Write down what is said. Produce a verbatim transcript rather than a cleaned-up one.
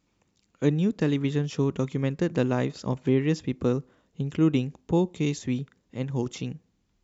A New television Show documented The Lives of various People including Poh Kay Swee and Ho Ching